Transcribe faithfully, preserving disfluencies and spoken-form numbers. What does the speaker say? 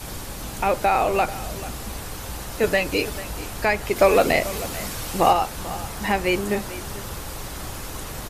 alkaa olla jotenkin kaikki tollanen vaan hävinnyt.